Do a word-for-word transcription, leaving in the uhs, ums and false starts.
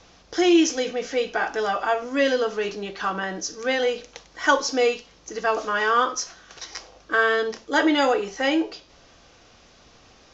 Please leave me feedback below. I really love reading your comments. It really helps me to develop my art. And let me know what you think.